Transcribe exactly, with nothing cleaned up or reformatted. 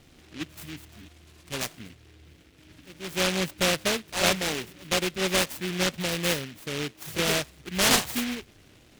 electricity therapy. It was almost perfect, almost. But it was actually not my name, so it's uh, Martin